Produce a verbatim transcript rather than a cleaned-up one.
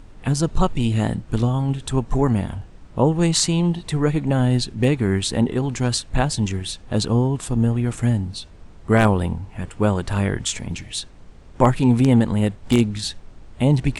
As a puppy had belonged to a poor man, always seemed to recognize beggars and ill-dressed passengers as old familiar friends, growling at well-attired strangers, barking vehemently at gigs, and becoming